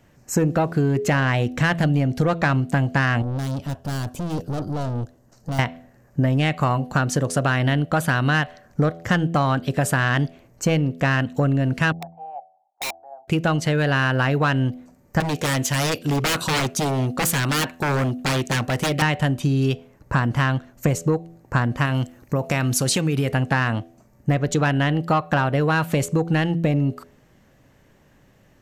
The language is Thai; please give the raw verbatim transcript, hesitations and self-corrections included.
ซึ่งก็คือจ่ายค่าธรรมเนียมธุรกรรมต่างๆในอัตราที่ลดลงและในแง่ของความสะดวกสบายนั้นก็สามารถลดขั้นตอนเอกสารเช่นการโอนเงินข้ามประเทศที่ต้องใช้เวลาหลายวันถ้ามีการใช้ Libra Coin จริงก็สามารถโอนไปต่างประเทศได้ทันทีผ่านทาง Facebook ผ่านทางโปรแกรมโซเชียลมีเดียต่างๆในปัจจุบันนั้นก็กล่าวได้ว่า Facebook นั้นเป็น